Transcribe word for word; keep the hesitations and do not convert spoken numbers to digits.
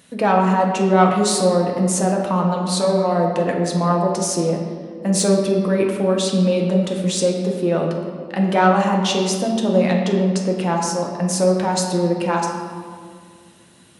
Galahad drew out his sword and set upon them so hard that it was marvel to see it, and so through great force he made them to forsake the field. And Galahad chased them till they entered into the castle, and so passed through the castle.